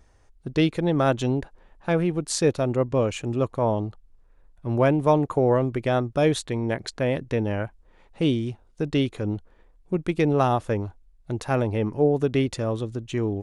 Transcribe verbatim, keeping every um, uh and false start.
The deacon imagined how he would sit under a bush and look on, and when Von Koren began boasting next day at dinner, he, the deacon, would begin laughing and telling him all the details of the duel.